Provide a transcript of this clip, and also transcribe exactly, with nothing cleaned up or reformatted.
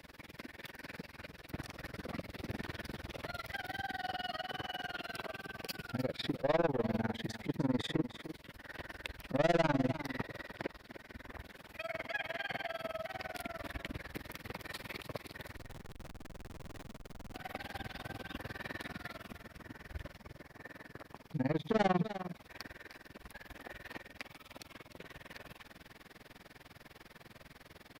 I got sheep all over me now. She's kicking these sheep right on me. There's John.